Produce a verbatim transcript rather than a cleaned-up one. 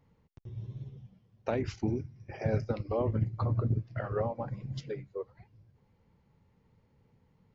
Thai food has a lovely coconut aroma and flavor.